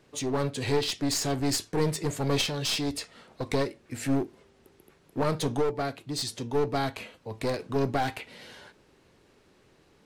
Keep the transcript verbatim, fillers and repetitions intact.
you want to H P service print information sheet. Okay, if you want to go back, this is to go back. Okay, go back.